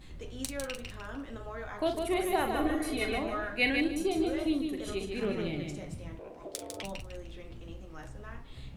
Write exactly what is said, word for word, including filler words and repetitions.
the easier it will become and the more you'll actually Kot chwesa bamutiemo, geno nitie nyithindo chiegiro rieny. Won't really drink anything less than that.